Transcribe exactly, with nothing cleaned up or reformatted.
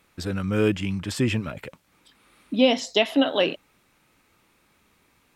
as an emerging decision maker. Yes, definitely.